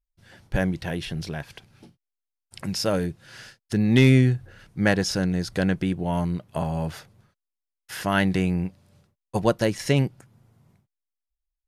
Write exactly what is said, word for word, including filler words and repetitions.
permutations left. And so the new medicine is going to be one of finding, or what they think